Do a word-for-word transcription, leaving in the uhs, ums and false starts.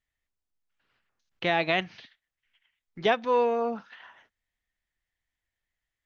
Que hagan. Ya, pues.